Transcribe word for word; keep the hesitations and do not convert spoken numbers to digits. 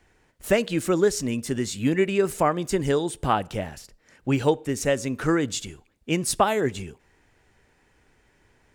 Thank you for listening to this Unity of Farmington Hills podcast. We hope this has encouraged you, inspired you,